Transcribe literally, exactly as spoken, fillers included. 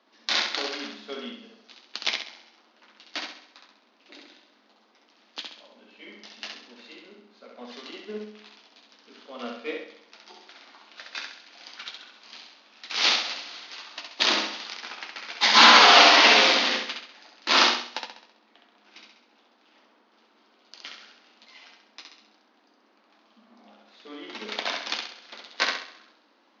设定设立者。Par-dessus, si c'est possible, ça consolide tout ce qu'on a fait. Solide.